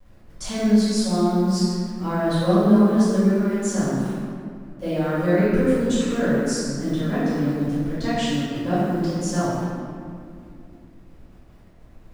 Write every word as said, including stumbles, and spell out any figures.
Thames swans are as well known as the river itself. They are very privileged birds and directly under the protection of the government itself.